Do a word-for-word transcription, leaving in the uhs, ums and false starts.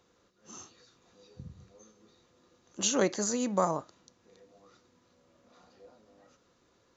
джой ты заебала